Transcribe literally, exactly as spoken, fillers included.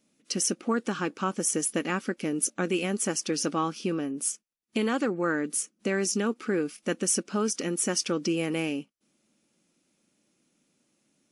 to support the hypothesis that Africans are the ancestors of all humans. In other words, there is no proof that the supposed ancestral D N A